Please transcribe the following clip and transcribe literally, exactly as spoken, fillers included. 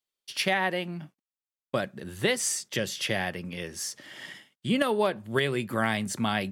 chatting, but this just chatting is, you know what really grinds my